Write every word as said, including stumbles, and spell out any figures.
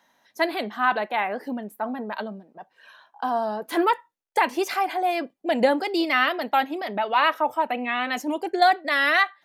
ฉันเห็นภาพแล้วแกก็คือมันต้องเป็นแบบอารมณ์เหมือนแบบเอ่อฉันว่าจัดที่ชายทะเลเหมือนเดิมก็ดีนะเหมือนตอนที่เหมือนแบบว่าเขาขอแต่งงานน่ะฉันว่าก็เลิศนะ